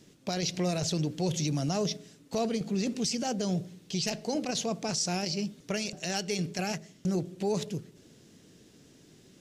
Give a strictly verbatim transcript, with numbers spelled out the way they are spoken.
para a exploração do Porto de Manaus, cobra inclusive para o cidadão, que já compra a sua passagem para adentrar no porto.